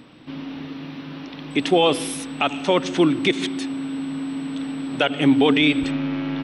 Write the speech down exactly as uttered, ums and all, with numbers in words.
It was a thoughtful gift that embodied